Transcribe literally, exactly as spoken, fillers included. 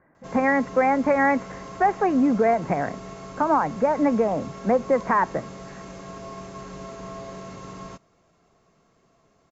Parents, grandparents, especially you grandparents. Come on, get in the game. Make this happen.